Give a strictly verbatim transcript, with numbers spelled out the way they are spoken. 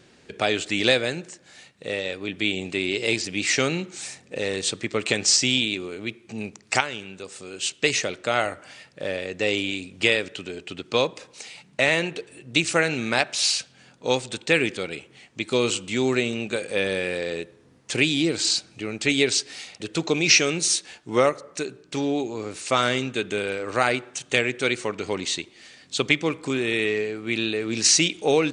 Pius the eleventh uh, will be in the exhibition, uh, so people can see what kind of a special car uh, they gave to the to the Pope, and different maps of the territory, because during uh, three years, during three years, the two commissions worked to find the right territory for the Holy See. So people could, uh, will will see all